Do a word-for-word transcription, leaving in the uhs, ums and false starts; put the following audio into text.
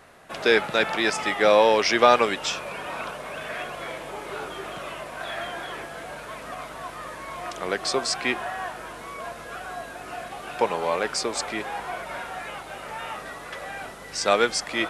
Te najprije stigao Živanović. Aleksovski. Ponovo Aleksovski. Savevski.